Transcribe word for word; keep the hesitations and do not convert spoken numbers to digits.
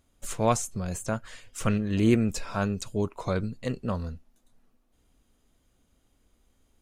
Forstmeister von Lebendhand Rotkolben entnommen.